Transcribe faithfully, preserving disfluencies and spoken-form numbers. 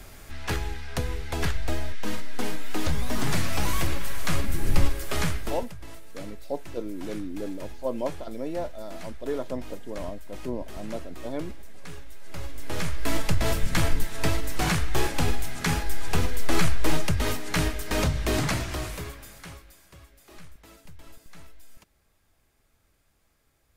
يعني تحط للاطفال مواد تعليميه عن طريق الافلام الكرتون او عن الكرتون عامه، فاهم؟